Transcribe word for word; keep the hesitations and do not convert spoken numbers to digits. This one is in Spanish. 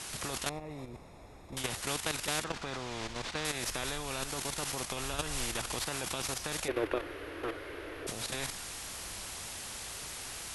explotar y, y explota el carro, pero no sé, sale volando cosas por todos lados y las cosas le pasa a hacer que no pasa. Entonces